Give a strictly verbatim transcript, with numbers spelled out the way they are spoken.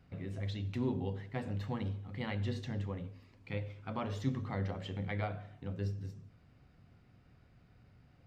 It's actually doable. Guys, I'm twenty, okay, and I just turned twenty, okay? I bought a supercar dropshipping. I got, you know, this, this